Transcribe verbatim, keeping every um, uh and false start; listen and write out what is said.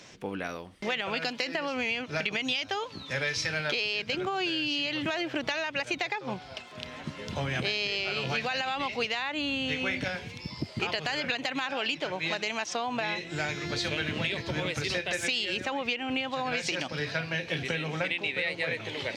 poblado. Bueno, muy contenta por mi primer nieto que tengo y él va a disfrutar la placita acá. Eh, igual la vamos a cuidar y, y tratar de plantar más arbolitos, para tener más sombra. ¿Son unidos como vecinos también? Sí, estamos bien unidos como vecinos. ¿Tienen ideas ya de este lugar?